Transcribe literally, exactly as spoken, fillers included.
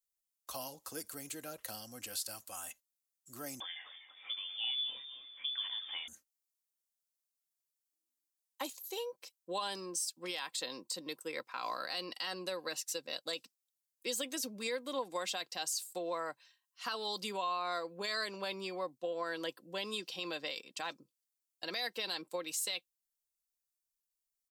Call, click Grainger dot com, or just stop by. Grainger. I think one's reaction to nuclear power and, and the risks of it, like, is like this weird little Rorschach test for how old you are, where and when you were born, like when you came of age. I'm an American, I'm forty-six.